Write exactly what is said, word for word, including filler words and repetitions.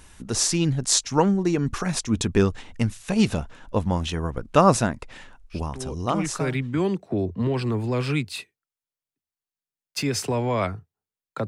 The scene had strongly impressed Rouletabille in favor of Monsieur Robert Darzac, while to Lhasa... Только ребенку можно вложить те слова,